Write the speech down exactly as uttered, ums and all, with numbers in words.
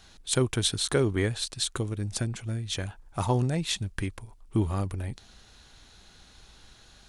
Sotos of Scobius discovered in Central Asia a whole nation of people who hibernate.